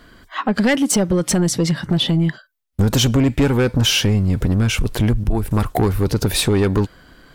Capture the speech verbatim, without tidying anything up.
А какая для тебя была ценность в этих отношениях? Ну, это же были первые отношения, понимаешь? Вот любовь, морковь, вот это все. Я был